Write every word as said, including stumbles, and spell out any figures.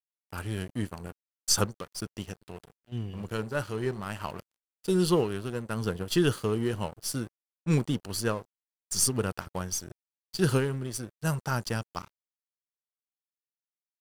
法律人预防的成本是低很多的。嗯，我们可能在合约买好了，甚至说我有时候跟当事人说，其实合约齁是目的不是要只是为了打官司，其实合约的目的是让大家把